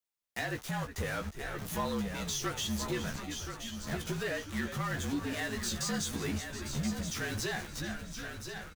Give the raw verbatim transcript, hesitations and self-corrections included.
Add account tab following the instructions given. After that, your cards will be added successfully. You can transact.